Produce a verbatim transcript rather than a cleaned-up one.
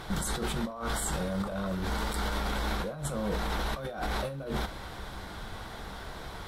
description box, and um, yeah, so, oh yeah, and I